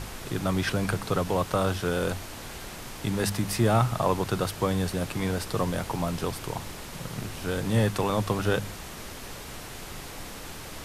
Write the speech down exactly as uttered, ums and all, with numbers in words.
jedna myšlienka, ktorá bola tá, že investícia, alebo teda spojenie s nejakým investorom je ako manželstvo. Že nie je to len o tom, že